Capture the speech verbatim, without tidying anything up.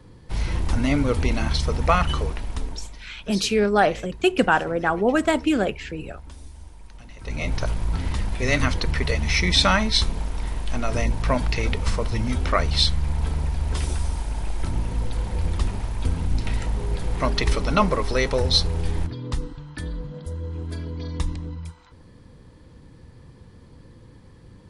And then we're being asked for the barcode. Into your life. Like, think about it right now. What would that be like for you? And hitting enter. We then have to put in a shoe size and are then prompted for the new price. Prompted for the number of labels.